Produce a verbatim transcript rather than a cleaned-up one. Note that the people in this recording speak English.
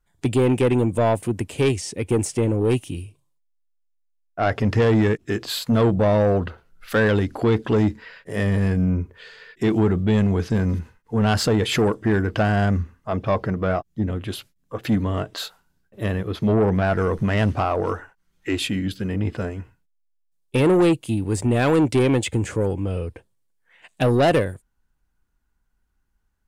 began getting involved with the case against Dan Oweke? I can tell you it snowballed fairly quickly, and it would have been within, when I say a short period of time, I'm talking about, you know, just a few months. And it was more a matter of manpower issues than anything. Anne Oweke was now in damage control mode. A letter